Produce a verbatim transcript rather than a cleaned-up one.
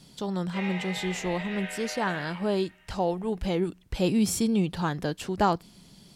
中呢，他们就是说他们接下来会投入培育培育新女团的出道